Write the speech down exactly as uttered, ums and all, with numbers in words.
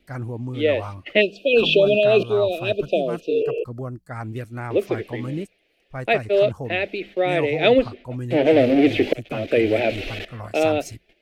การหัวมือระหว่างขบวนการลาวฝ่ายปฏิวัติกับขบวนการเวียดนามฝ่ายคอมมิวนิสต์ภายใต้คันห่มแนวร่วมพรรคคอมมิวนิสต์ที่ตั้งขึ้นในปีหนึ่งพันเก้าร้อยสามสิบ